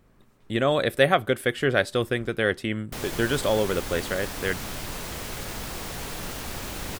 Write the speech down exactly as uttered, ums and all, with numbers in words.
you know, if they have good fixtures, I still think that they're a team. They're just all over the place, right? They're